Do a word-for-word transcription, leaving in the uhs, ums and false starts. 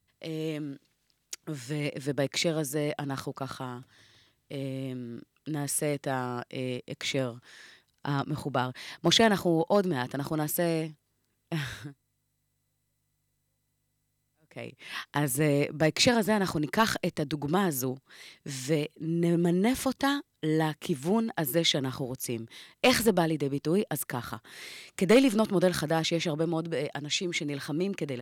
ובהקשר הזה אנחנו ככה נעשה את ההקשר המחובר. משה, אנחנו עוד מעט, אנחנו נעשה... אוקיי, אז בהקשר הזה אנחנו ניקח את הדוגמה הזו ונמנף אותה לכיוון הזה שאנחנו רוצים. איך זה בא לידי ביטוי? אז ככה. כדי לבנות מודל חדש, יש הרבה מאוד אנשים שנלחמים כדי